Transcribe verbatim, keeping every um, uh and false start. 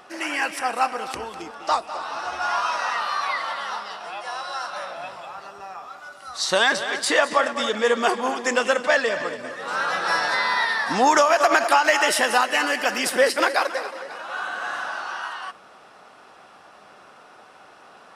नहीं ऐसा रब रसूल दी ताकत साइंस पिछे पढ़ती है मेरे महबूब की नजर पहले पढ़ती मूड होवे तो मैं काले दे शहजादियां नूं एक हदीस पेश ना कर दे।